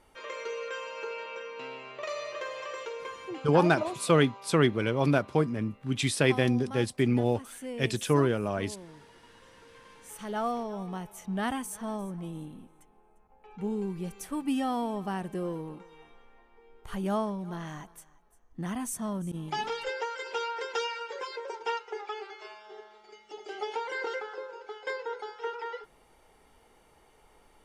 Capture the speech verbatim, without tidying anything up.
So on that, sorry, sorry, Willow, on that point then, would you say then that there's been more editorialized? سلامت نرسانید بوی تو بیاورد و پیامت نرسانید.